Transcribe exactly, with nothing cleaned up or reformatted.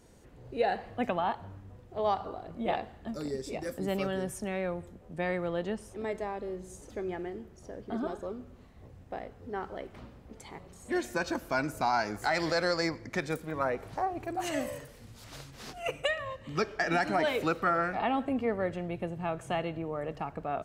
Yeah. Like a lot? A lot, a lot. Yeah. yeah. Okay. Oh yeah, she yeah. definitely. Is anyone in this scenario very religious? My dad is from Yemen, so he's uh-huh. Muslim, but not like intense. You're such a fun size. I literally could just be like, hey, come here. Look, and I can like, like flip her. I don't think you're a virgin because of how excited you were to talk about